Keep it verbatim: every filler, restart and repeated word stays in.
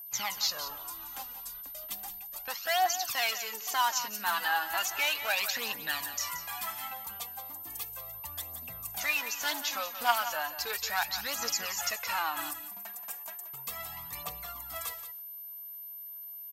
potential. The first phase in certain manner as gateway treatment. Dream Central Plaza to attract visitors to come.